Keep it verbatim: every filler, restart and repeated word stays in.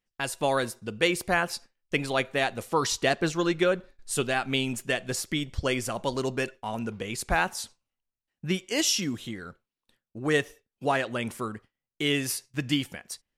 as far as the base paths, things like that. The first step is really good, so that means that the speed plays up a little bit on the base paths. The issue here with Wyatt Langford is the defense.